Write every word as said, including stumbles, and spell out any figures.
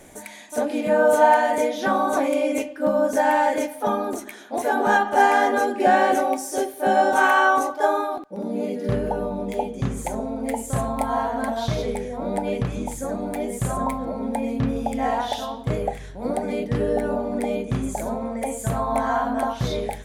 Tant qu'il y aura des gens et des causes à défendre, on fermera pas nos gueules, on se fera entendre. On est deux, on est dix, on est cent à marcher. On est dix, on est cent, on est mille à chanter. On est deux, on est dix, on est cent à marcher.